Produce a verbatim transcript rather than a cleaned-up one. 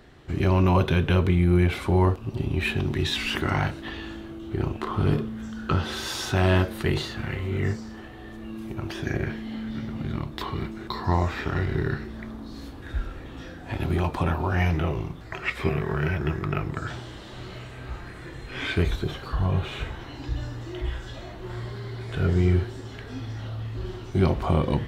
If you don't know what that W is for, then you shouldn't be subscribed. We're gonna put a sad face right here. You know what I'm saying? We're gonna put a cross right here. And then we're gonna put a random, let's put a random number. Fix this cross. W. We're gonna put a